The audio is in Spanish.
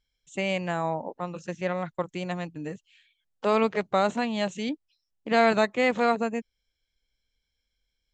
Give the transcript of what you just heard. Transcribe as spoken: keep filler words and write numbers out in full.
cena o, o cuando se cierran las cortinas, ¿me entendés? Todo lo que pasan y así. Y la verdad que fue bastante